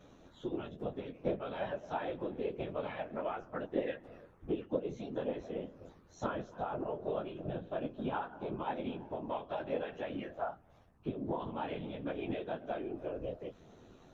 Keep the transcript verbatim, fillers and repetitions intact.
सूरज को देखे बगैर, साए को देखे बगैर नमाज पढ़ते हैं। बिल्कुल इसी तरह से साइंसदानों को और इल्म फलकियात के माहिरीन को मौका देना चाहिए था कि वो हमारे लिए महीने का तयन कर देते।